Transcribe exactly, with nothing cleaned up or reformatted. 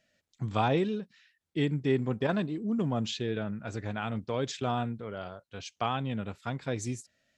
weil in den modernen E U-Nummernschildern, also keine Ahnung, Deutschland oder, oder Spanien oder Frankreich, siehst